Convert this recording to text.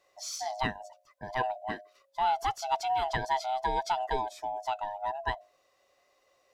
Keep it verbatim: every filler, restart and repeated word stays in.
戏这样子比较明亮。所以这几个经典角色其实都有警告出这个原本